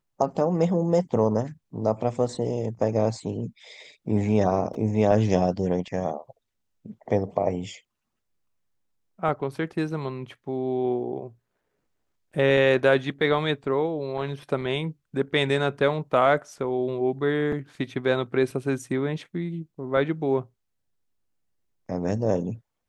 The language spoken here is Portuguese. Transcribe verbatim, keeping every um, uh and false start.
até o mesmo metrô, né? Dá pra você pegar assim e, via, e viajar durante a, pelo país. Ah, com certeza, mano. Tipo, é, dá de pegar um metrô, um ônibus também, dependendo até um táxi ou um Uber, se tiver no preço acessível, a gente vai de boa. É verdade.